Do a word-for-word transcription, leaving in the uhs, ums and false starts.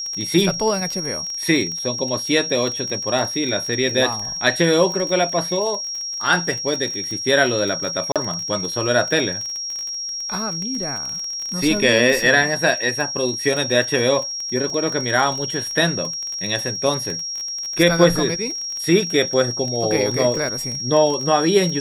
Y sí. Está todo en H B O. Sí, son como siete, ocho temporadas. Sí, la serie de wow. H B O creo que la pasó antes pues de que existiera lo de la plataforma, cuando solo era tele. Ah, mira. No sí, que eso. Eran esa, esas producciones de H B O. Yo recuerdo que miraba mucho stand-up en ese entonces. ¿Stand-up pues, comedy? Sí, que pues como okay, okay, no, claro, sí. no, no había en